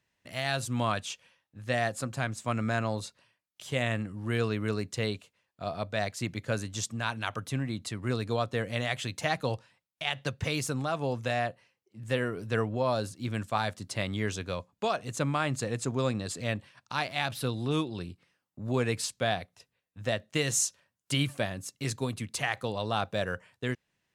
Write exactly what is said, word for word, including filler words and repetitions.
as much that sometimes fundamentals can really, really take uh, a backseat because it's just not an opportunity to really go out there and actually tackle at the pace and level that there there was even five to ten years ago. But it's a mindset, it's a willingness, and I absolutely would expect that this defense is going to tackle a lot better. There's